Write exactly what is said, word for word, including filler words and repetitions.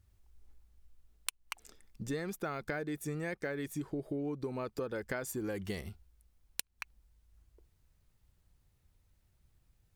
Jamestown kaɖiti nye kaɖiti xoxowo dometɔ ɖeka si le Gɛn.